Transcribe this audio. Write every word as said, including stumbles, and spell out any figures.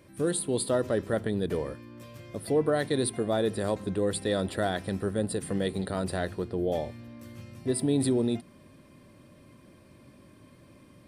First, we'll start by prepping the door. A floor bracket is provided to help the door stay on track and prevents it from making contact with the wall. This means you will need